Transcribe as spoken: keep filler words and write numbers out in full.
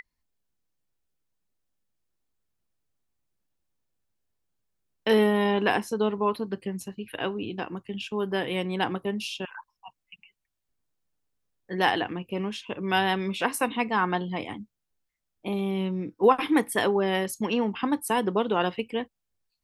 أه لا، اسد واربع قطط ده كان سخيف قوي. لا ما كانش هو ده يعني، لا ما كانش. لا لا ما كانوش، ما مش احسن حاجة عملها يعني. أم، واحمد س... واسمه ايه، ومحمد سعد برضو على فكرة.